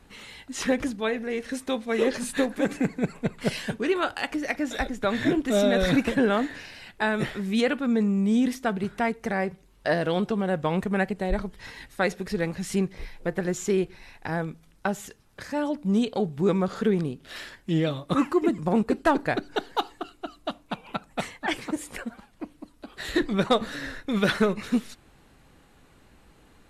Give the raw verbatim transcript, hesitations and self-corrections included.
So ek is baie bly jy het gestop waar jy gestop het. Hoorie, maar ek is ek is ek is dankbaar om te sien dat Griekeland um, weer op 'n manier stabiliteit kry uh, rondom hulle banke, maar ek het tydig op Facebook so ding gesien wat hulle sê um, as geld nie op bome groei nie. Ja. Hoekom met banke takke? Ek verstaan. Wel, wel